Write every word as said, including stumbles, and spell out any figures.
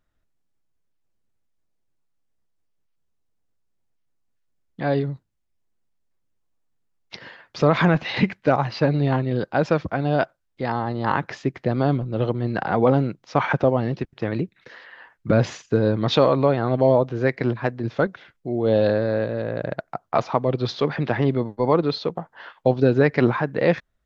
ايوه. بصراحة أنا ضحكت عشان يعني للأسف أنا يعني عكسك تماما، رغم إن أولا صح طبعا إن أنت بتعمليه، بس آه، ما شاء الله يعني أنا بقعد أذاكر لحد الفجر، وأصحى برضه الصبح، امتحاني بيبقى برضه الصبح، وأفضل أذاكر لحد آخر